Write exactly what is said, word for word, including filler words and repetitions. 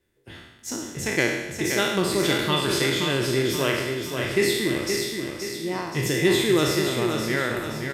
It's not, it's like a, it's, it's not so much a conversation as it is like, it is like history lesson. Yeah. It's a history lesson about America.